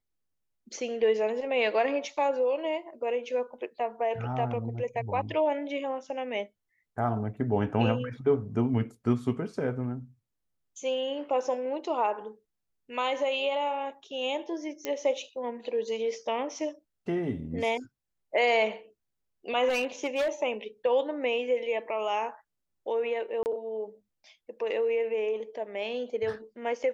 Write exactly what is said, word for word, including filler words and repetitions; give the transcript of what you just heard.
Sim, dois anos e meio. Agora a gente casou, né? Agora a gente vai completar, vai tá pra Caramba, que completar bom. quatro anos de relacionamento. Caramba, que bom. Então E realmente deu, deu muito, deu super certo, né? sim, passou muito rápido. Mas aí era quinhentos e dezessete quilômetros de distância, Que né? isso. É, mas a gente se via sempre. Todo mês ele ia pra lá, ou eu ia, eu, depois eu ia ver ele também, entendeu? Mas teve